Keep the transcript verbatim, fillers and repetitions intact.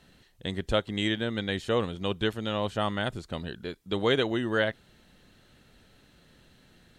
and Kentucky needed him, and they showed him. It's no different than O'Shawn Mathis come here. The, the way that we react